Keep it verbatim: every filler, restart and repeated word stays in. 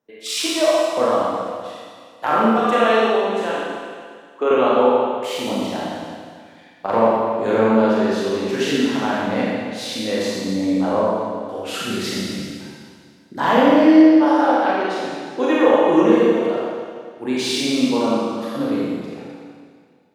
치려 올라가는 거죠. 다른 박자라도 옳지 않아요. 걸어가도 피곤치 않아요. 바로 여러 가지에서 우리 주신 하나님의 신의 성령이 바로 독수리의 성령입니다. 날마다 날개치는 어디로? 은혜보다 우리 시인보는 하늘에 있는